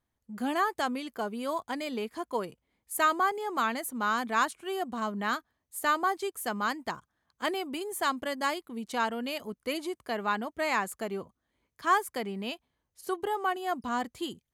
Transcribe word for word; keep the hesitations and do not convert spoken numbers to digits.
ઘણા તમિલ કવિઓ અને લેખકોએ સામાન્ય માણસમાં રાષ્ટ્રીય ભાવના, સામાજિક સમાનતા અને બિન સાંપ્રદાયિક વિચારોને ઉત્તેજિત કરવાનો પ્રયાસ કર્યો, ખાસ કરીને સુબ્રમણ્ય ભારથી.